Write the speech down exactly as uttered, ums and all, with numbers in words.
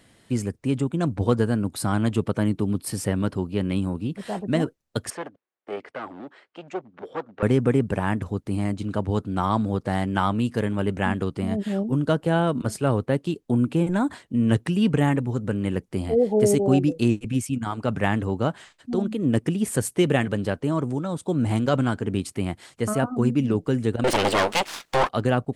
चीज़ लगती है जो कि ना बहुत ज़्यादा नुकसान है, जो पता नहीं तुम मुझसे सहमत होगी या नहीं होगी। बता मैं बता। अक्सर देखता हूँ कि जो बहुत बड़े बड़े ब्रांड होते हैं, जिनका बहुत नाम होता है, नामीकरण वाले ब्रांड होते हैं, हम्म। उनका क्या मसला होता है कि उनके ना नकली ब्रांड बहुत बनने लगते हैं। ओहो। जैसे कोई भी ए बी सी नाम का ब्रांड होगा, तो हम्म। उनके नकली सस्ते ब्रांड बन जाते हैं और वो ना उसको महंगा बनाकर बेचते हैं। जैसे आप कोई भी हाँ। लोकल जगह में चले जाओगे, तो अगर आपको